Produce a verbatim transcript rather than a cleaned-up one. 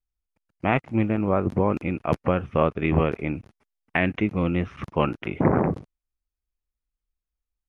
McMillan was born in Upper South River in Antigonish County.